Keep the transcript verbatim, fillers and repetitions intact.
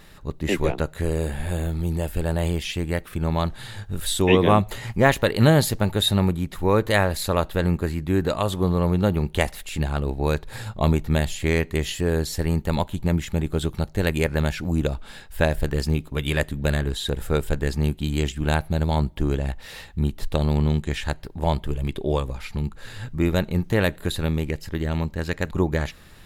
Ott is igen. voltak mindenféle nehézségek, finoman szólva. Igen. Gáspár, én nagyon szépen köszönöm, hogy itt volt, elszaladt velünk az idő, de azt gondolom, hogy nagyon kedvcsináló volt, amit mesélt, és szerintem akik nem ismerik, azoknak tényleg érdemes újra felfedezniük, vagy életükben először felfedezniük Illyés Gyulát, mert van tőle mit tanulnunk, és hát van tőle mit olvasnunk bőven. Én tényleg köszönöm még egyszer, hogy elmondta ezeket. Grógás.